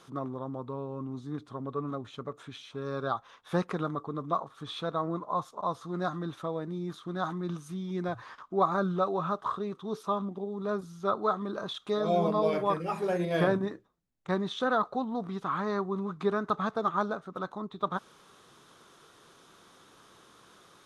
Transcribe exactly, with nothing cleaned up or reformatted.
لرمضان وزينة رمضان أنا والشباب في الشارع. فاكر لما كنا بنقف في الشارع ونقصقص ونعمل فوانيس ونعمل زينة وعلق وهات خيط وصمغ ولزق واعمل أشكال اه والله ونور. كان احلى ايام. كان كان الشارع كله بيتعاون والجيران، طب هات انا اعلق في بلكونتي، طب